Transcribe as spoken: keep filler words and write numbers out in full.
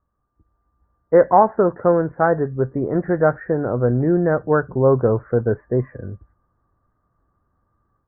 It also coincided with the introduction of a new network logo for the station.